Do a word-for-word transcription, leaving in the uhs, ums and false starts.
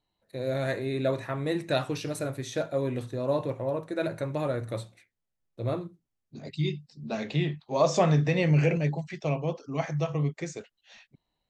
آه، إيه، لو اتحملت اخش مثلا في الشقه والاختيارات والحوارات كده، لا كان ظهري هيتكسر. تمام. ده اكيد، ده اكيد، واصلا الدنيا من غير ما يكون في طلبات الواحد ظهره بيتكسر.